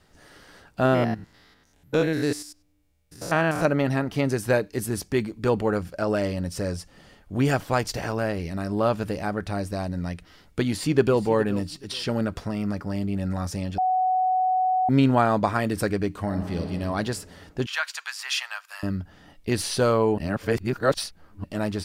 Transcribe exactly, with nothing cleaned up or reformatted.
Um, yeah. Go to this sign outside of Manhattan, Kansas. That is this big billboard of L A, and it says, "We have flights to L A." And I love that they advertise that, and like, but you see the billboard, see the and billboard. it's it's showing a plane like landing in Los Angeles. Meanwhile, behind it's like a big cornfield. You know, I just the juxtaposition of them is so, and I just